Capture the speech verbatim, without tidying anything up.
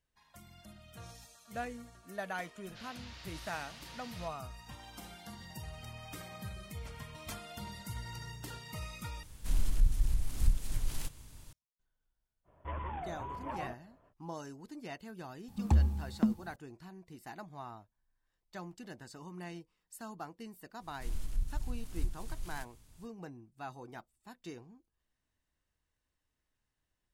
Đây là đài truyền thanh thị xã Đông Hòa. Chào quý thính giả, mời quý thính giả theo dõi chương trình thời sự của đài truyền thanh thị xã Đông Hòa. Trong chương trình thời sự hôm nay, sau bản tin sẽ có bài Phát huy truyền thống cách mạng, vươn mình và hội nhập phát triển.